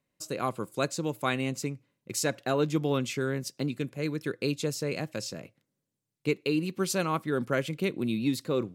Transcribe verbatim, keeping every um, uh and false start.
they offer flexible financing, accept eligible insurance, and you can pay with your H S A F S A. Get eighty percent off your impression kit when you use code